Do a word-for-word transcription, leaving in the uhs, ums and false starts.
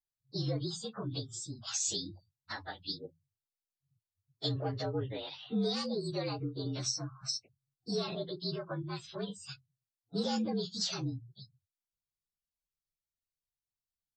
y lo dice convencida, sí, ha partido. En cuanto a volver, me ha leído la duda en los ojos y ha repetido con más fuerza, mirándome fijamente.